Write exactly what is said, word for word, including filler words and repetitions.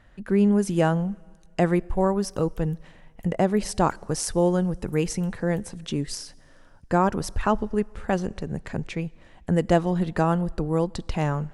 The green was young, every pore was open, and every stalk was swollen with the racing currents of juice. God was palpably present in the country, and the devil had gone with the world to town.